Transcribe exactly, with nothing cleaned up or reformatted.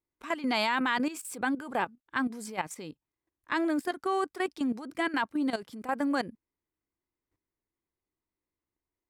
फालिनाया मानो इसिबां गोब्राब आं बुजियासै! आं नोंसोरखौ ट्रेकिं बुट गान्ना फैनो खिन्थादोंमोन!